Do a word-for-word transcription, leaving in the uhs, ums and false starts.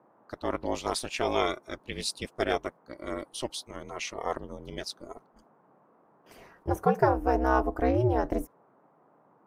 которая должна сначала привести в порядок собственную нашу армию, немецкую армию. Насколько война в Украине